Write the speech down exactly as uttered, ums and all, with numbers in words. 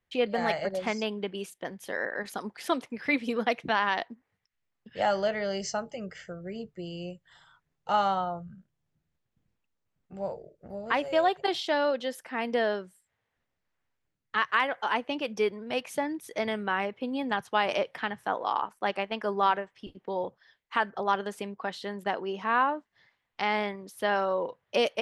She had been yeah, like pretending is... to be Spencer or some something creepy like that. Yeah, literally something creepy. Um, what, what was I, I feel like the show just kind of, I, I, I think it didn't make sense. And in my opinion, that's why it kind of fell off. Like, I think a lot of people had a lot of the same questions that we have. And so it,